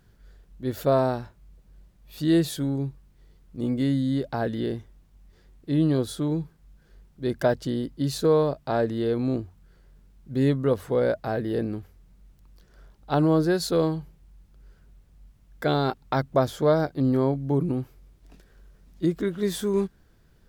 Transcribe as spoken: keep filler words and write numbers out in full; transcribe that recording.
Beffa fiesu ningyi aliye inyosu bekachi iso aliyemo bebloofo aliyeno anuonzeso kan akpasuwa inyo gbonu. Ikirikirisu